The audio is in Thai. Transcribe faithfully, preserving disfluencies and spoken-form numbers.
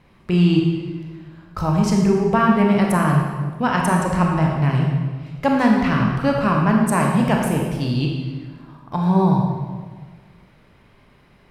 ปีขอให้ฉันรู้บ้างได้ไหมอาจารย์ว่าอาจารย์จะทำแบบไหนกำนันถามเพื่อความมั่นใจให้กับเศรษฐีอ๋อ